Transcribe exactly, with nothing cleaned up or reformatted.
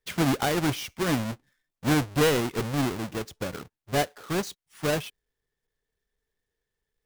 for the Irish Spring, your day immediately gets better. That crisp, fresh